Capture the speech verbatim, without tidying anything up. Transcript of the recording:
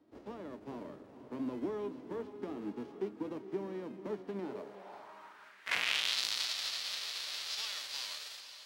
Firepower from the world's first gun to speak with the fury of bursting atoms.